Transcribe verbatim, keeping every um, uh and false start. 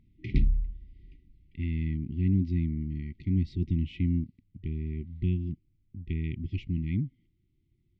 ראינו את זה עם כמה עשרות אנשים בבר בחשמונאים,